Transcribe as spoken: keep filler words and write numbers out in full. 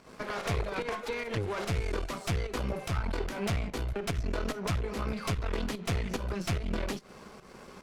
Igualero, pasé como Frankie Gané, representando el barrio, mami J veintitrés, no pensé ni avisé.